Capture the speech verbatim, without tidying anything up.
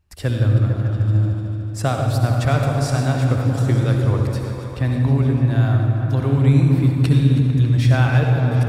تكلم صار سناب شات وحسها ناشبة في مخي بذاك الوقت. كان يقول إن ضروري في كل المشاعر